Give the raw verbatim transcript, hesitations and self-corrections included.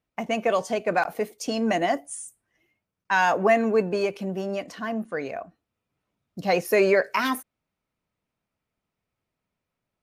I think it'll take about fifteen minutes. Uh, when would be a convenient time for you? Okay, so you're asking